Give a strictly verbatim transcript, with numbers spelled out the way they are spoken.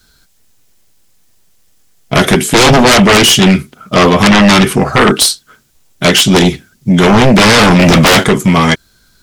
I could feel the vibration of one hundred ninety-four hertz actually going down the back of my